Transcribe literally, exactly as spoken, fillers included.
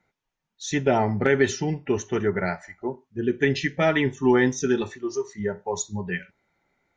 Si dà un breve sunto storiografico delle principali influenze della filosofia postmoderna.